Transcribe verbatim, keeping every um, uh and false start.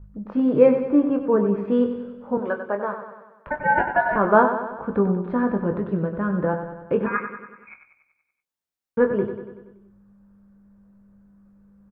G S ꯇꯤꯒꯤ ꯄꯣꯂꯤꯁꯤ ꯍꯣꯡꯂꯛꯄꯅ ꯊꯣꯛꯍꯟꯕ ꯈꯨꯗꯣꯡꯆꯥꯗꯕ ꯑꯗꯨꯒꯤ ꯃꯇꯥꯡꯗ ꯑꯩꯍꯥꯛ ꯈꯪꯂꯛꯂꯤ꯫